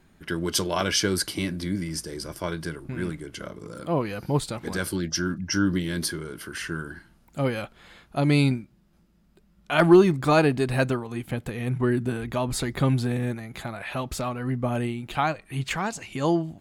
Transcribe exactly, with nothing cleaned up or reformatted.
which a lot of shows can't do these days. I thought it did a really good job of that. Oh yeah, most definitely. It definitely drew drew me into it for sure. Oh yeah, I mean, I'm really glad it did have the relief at the end where the Galbasaur comes in and kind of helps out everybody. Kind of, he tries to heal